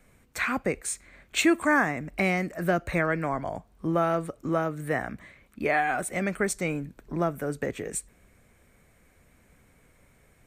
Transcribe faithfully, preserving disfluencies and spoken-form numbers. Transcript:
topics, true crime, and the paranormal. Love, love them. Yes, Em and Christine, love those bitches.